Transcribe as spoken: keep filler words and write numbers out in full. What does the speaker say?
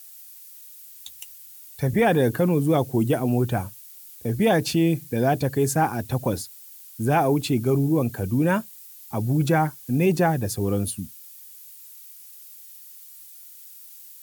Tafiya daga Kano zuwa Kogi a mota tafiya ce da za ta kai sa'a takwas. Za a wuce garuruwan Kaduna, Abuja, Neja da sauransu.